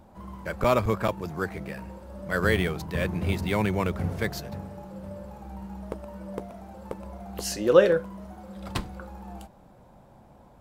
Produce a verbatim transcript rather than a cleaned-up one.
I've got to hook up with Rick again. My radio's dead, and he's the only one who can fix it. See you later.